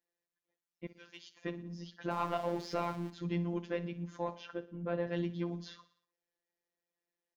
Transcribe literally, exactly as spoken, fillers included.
Im Bericht finden sich klare Aussagen zu den notwendigen Fortschritten bei der Religionsfreiheit.